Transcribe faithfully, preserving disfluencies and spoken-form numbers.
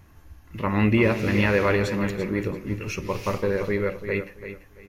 Ramón Díaz venía de varios años de olvido, incluso por parte de River Plate.